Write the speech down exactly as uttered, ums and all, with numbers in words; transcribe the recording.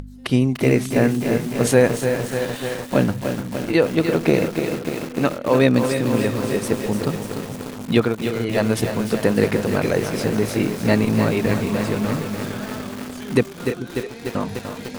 Qué interesante. O sea, bueno, bueno, yo, yo creo que, no, obviamente estoy muy lejos de ese punto. Yo creo que yo llegando a ese punto tendré que tomar la decisión de si me animo a ir al gimnasio o no. De, de, de, de, no,